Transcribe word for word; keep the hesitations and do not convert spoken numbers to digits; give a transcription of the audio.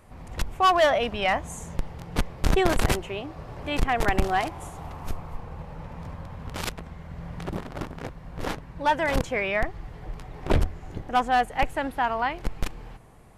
four-wheel A B S, keyless entry, daytime running lights, leather interior. It also has X M satellite,